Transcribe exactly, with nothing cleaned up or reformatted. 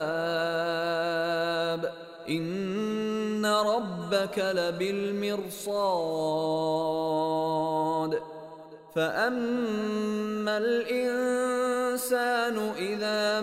إن ربك لبالمرصاد فأما الإنسان إذا